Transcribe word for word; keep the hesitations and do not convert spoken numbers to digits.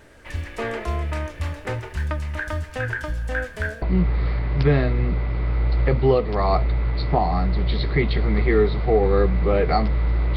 Then a blood rot spawns, which is a creature from the Heroes of Horror, but I'm